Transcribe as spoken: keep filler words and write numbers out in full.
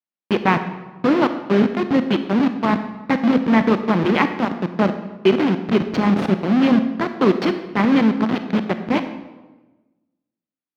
địa bàn, phối hợp với các đơn vị có liên quan, đặc biệt là đội quản lý an toàn thực phẩm, tiến hành kiểm tra xử lý nghiêm các tổ chức cá nhân có hành vi tập kết,